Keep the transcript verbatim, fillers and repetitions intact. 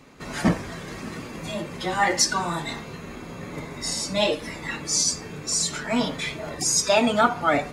Thank God it's gone. The snake, that was strange. It was standing upright.